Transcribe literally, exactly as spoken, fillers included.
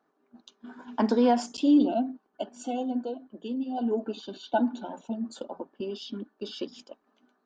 Andreas Thiele erzählende genealogische Stammtafeln zur europäischen Geschichte.